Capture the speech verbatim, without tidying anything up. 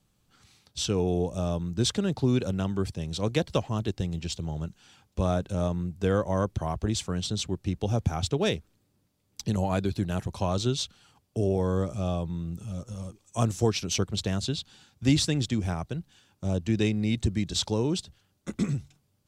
So um, this can include a number of things. I'll get to the haunted thing in just a moment, but um, there are properties, for instance, where people have passed away, you know, either through natural causes or um, uh, uh, unfortunate circumstances. These things do happen. Uh, do they need to be disclosed?